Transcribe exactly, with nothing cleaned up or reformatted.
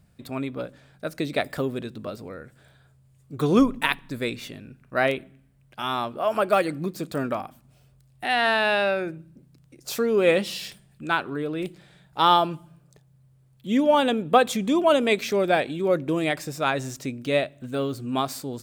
twenty, but that's because you got COVID as the buzzword. Glute activation, right? Um, oh my God, your glutes are turned off. Uh, true-ish, not really. Um, you want to, but you do want to make sure that you are doing exercises to get those muscles